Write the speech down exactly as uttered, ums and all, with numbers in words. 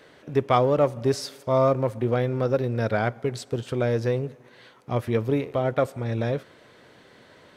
The power of this form of Divine Mother in a rapid spiritualizing of every part of my life